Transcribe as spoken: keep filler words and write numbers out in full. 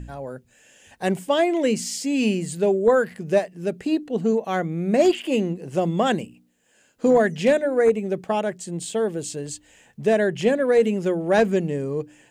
hour, and finally sees the work that the people who are making the money, who are generating the products and services, that are generating the revenue,